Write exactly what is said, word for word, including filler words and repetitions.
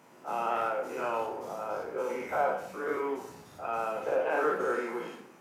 Uh, you know, uh, it'll be passed through uh, September thirtieth, which